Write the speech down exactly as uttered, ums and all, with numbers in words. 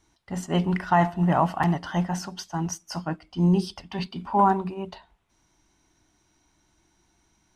Deswegen greifen wir auf eine Trägersubstanz zurück, die nicht durch die Poren geht.